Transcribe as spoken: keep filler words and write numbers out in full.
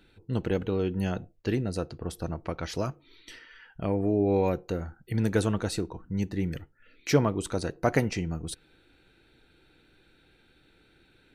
Ну, приобрел ее дня три назад, просто она пока шла. Вот. Именно газонокосилку, не триммер. Что могу сказать? Пока ничего не могу сказать.